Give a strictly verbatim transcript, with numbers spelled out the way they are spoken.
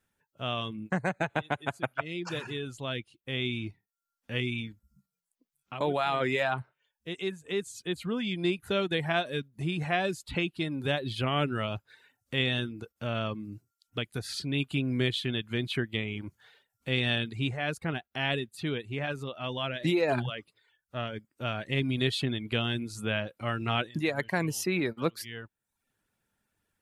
Um, it, it's a game that is like a a. Oh wow! Say, yeah, it, it's it's it's really unique though. They have he has taken that genre and um like the sneaking mission adventure game, and he has kind of added to it. He has a, a lot of yeah like uh, uh ammunition and guns that are not. Yeah, I kind of see it. Looks. Gear.